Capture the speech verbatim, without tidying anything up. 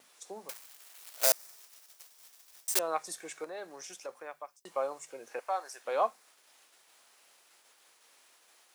je trouve. Euh, c'est un artiste que je connais, bon, juste la première partie, par exemple, je connaîtrais pas, mais c'est pas grave.